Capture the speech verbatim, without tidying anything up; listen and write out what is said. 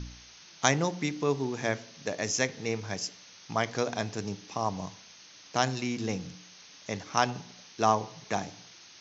I know people who have the exact name as Michael Anthony Palmer, Tan Lee Leng, and Han Lao Da.